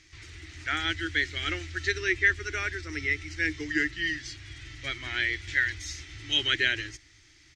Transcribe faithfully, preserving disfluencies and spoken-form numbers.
Dodger baseball. I don't particularly care for the Dodgers. I'm a Yankees fan. Go Yankees. But my parents, well, my dad is.